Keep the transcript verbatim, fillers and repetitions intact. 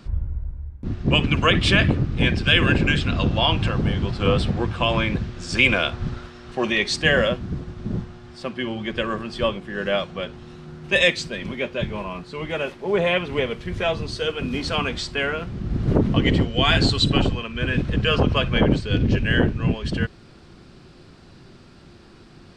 Welcome to Brake Check, and today we're introducing a long-term vehicle to us we're calling Xena. For the Xterra, some people will get that reference, y'all can figure it out, but the X theme, we got that going on. So we got a, what we have is we have a two thousand seven Nissan Xterra. I'll get you why it's so special in a minute. It does look like maybe just a generic normal Xterra.